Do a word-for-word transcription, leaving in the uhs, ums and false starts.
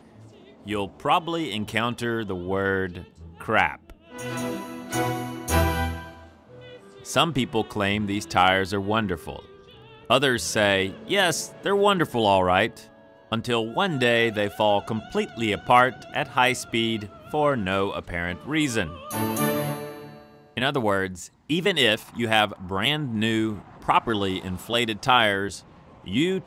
You'll probably encounter the word crap. Some people claim these tires are wonderful. Others say, yes, they're wonderful all right, until one day they fall completely apart at high speed for no apparent reason. In other words, even if you have brand new, properly inflated tires, you